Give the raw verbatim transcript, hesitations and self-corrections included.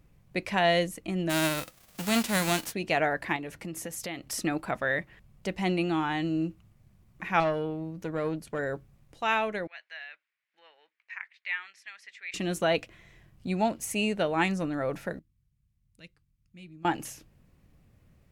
because in the winter, once we get our kind of consistent snow cover, depending on how the roads were plowed or what the little packed down snow situation is like, you won't see the lines on the road for like maybe months.